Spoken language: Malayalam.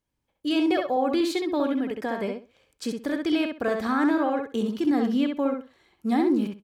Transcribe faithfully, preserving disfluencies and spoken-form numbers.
എന്റെ ഓഡിഷൻ പോലും എടുക്കാതെ ചിത്രത്തിലെ പ്രധാന റോൾ എനിക്ക് നൽകിയപ്പോൾ ഞാൻ ഞെട്ടി.